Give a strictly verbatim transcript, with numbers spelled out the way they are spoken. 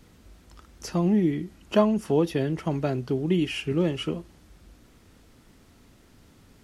曾与张佛泉创办独立时论社。